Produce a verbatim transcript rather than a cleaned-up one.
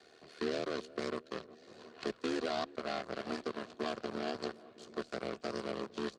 Spero, spero che, che tira, però veramente uno sguardo nuovo su questa realtà della logistica.